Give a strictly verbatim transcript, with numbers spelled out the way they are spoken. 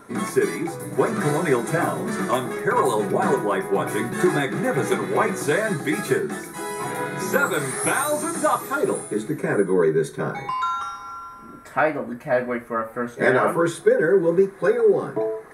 In cities, quaint colonial towns, unparalleled wildlife watching to magnificent white sand beaches. seven thousand dollars. Title is the category this time. Title, the category for our first round. And our first spinner will be player one.